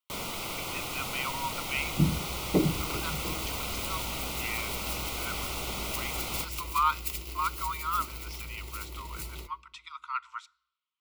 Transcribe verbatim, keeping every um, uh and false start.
There's a lot, lot going on in the city of Bristol, and there's one particular controversy.